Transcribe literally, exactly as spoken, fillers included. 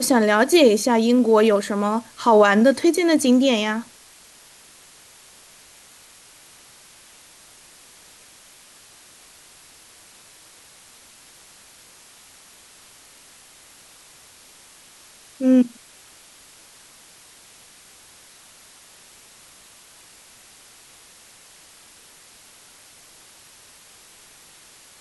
想了解一下英国有什么好玩的推荐的景点呀？嗯，